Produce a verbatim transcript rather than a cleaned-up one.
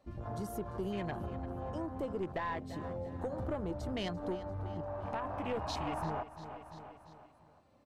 disciplina, integridade, comprometimento e patriotismo.